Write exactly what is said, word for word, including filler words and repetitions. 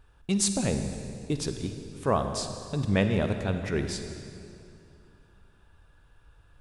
in Spain, Italy, France, and many other countries.